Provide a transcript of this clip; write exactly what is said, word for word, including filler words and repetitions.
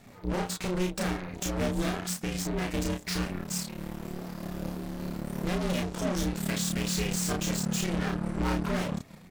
What can be done to reverse these negative trends? Many important fish species such as tuna migrate